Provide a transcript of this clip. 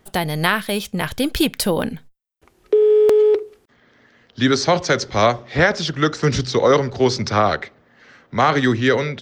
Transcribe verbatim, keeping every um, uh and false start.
Deine Nachricht nach dem Piepton. Liebes Hochzeitspaar, herzliche Glückwünsche zu eurem großen Tag. Mario hier und